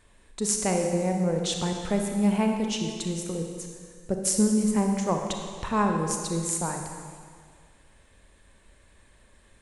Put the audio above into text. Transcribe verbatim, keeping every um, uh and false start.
to stay there emerged by pressing a handkerchief to his lips, but soon his hand dropped, powerless, to his side.